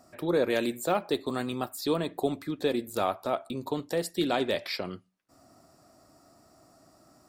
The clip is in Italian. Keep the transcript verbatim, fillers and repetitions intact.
Creature realizzate con animazione computerizzata in contesti live action.